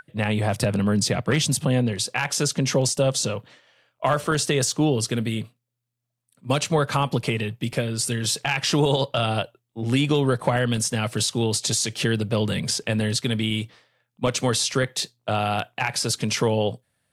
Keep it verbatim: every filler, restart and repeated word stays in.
Now you have to have an emergency operations plan. There's access control stuff. So our first day of school is going to be much more complicated because there's actual uh, legal requirements now for schools to secure the buildings. And there's going to be much more strict uh, access control